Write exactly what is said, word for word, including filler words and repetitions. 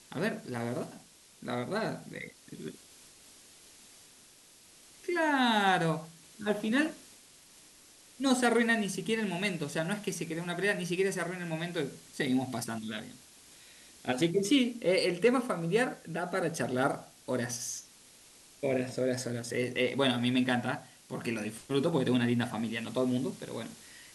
A ver, la verdad, la verdad, eh, claro, al final no se arruina ni siquiera el momento, o sea, no es que se crea una pelea, ni siquiera se arruina el momento y seguimos pasándola bien. Así que sí, eh, el tema familiar da para charlar horas, horas, horas, horas. Eh, eh, bueno, a mí me encanta porque lo disfruto, porque tengo una linda familia, no todo el mundo, pero bueno.